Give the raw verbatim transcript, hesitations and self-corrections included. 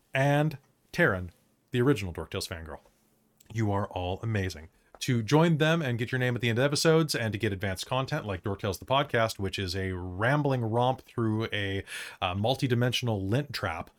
and Taryn, the original Dork Tales fangirl. You are all amazing. To join them and get your name at the end of episodes and to get advanced content like Dork Tales the podcast, which is a rambling romp through a uh, multi-dimensional lint trap,